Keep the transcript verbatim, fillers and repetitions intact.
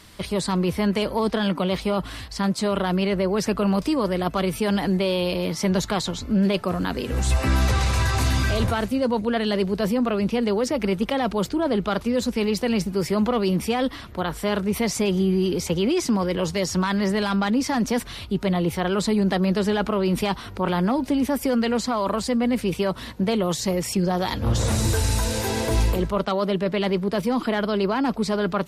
Colegio San Vicente, otra en el Colegio Sancho Ramírez de Huesca, con motivo de la aparición de sendos casos de coronavirus. El Partido Popular en la Diputación Provincial de Huesca critica la postura del Partido Socialista en la institución provincial por hacer, dice, seguidismo de los desmanes de Lambán y Sánchez y penalizar a los ayuntamientos de la provincia por la no utilización de los ahorros en beneficio de los eh, ciudadanos. El portavoz del P P en la Diputación, Gerardo Oliván, ha acusado al Partido